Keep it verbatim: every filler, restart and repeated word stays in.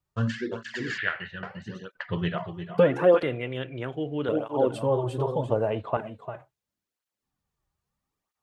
吃这个芝士啊这些这些个味道，个味道。对，它有点黏黏黏糊糊的，然后所有东西都混合在一块一块。